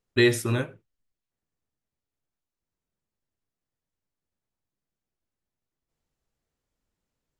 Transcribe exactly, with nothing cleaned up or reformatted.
preço, né?